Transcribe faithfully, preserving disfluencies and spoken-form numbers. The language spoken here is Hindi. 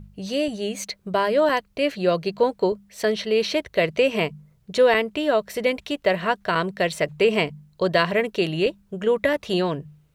ये यीस्ट बायोऐक्टिव यौगिकों को संश्लेषित करते हैं जो एंटीऑक्सीडेंट की तरह काम कर सकते हैं, उदाहरण के लिए ग्लूटाथिओन।